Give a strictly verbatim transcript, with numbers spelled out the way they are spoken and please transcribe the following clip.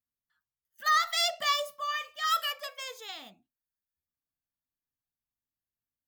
Fluffy Baseboard Yoga Division.